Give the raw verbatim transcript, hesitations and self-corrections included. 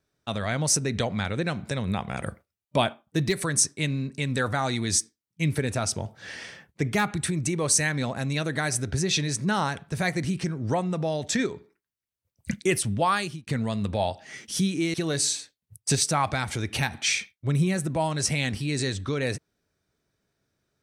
other. I almost said they don't matter. They don't, they don't not matter. But the difference in, in their value is infinitesimal. The gap between Deebo Samuel and the other guys at the position is not the fact that he can run the ball too. It's why he can run the ball. He is ridiculous to stop after the catch. When he has the ball in his hand, he is as good as